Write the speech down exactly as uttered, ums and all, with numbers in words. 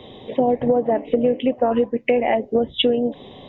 Salt was absolutely prohibited, as was chewing.